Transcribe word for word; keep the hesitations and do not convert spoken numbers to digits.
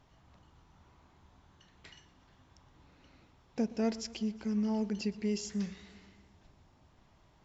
татарский канал где песни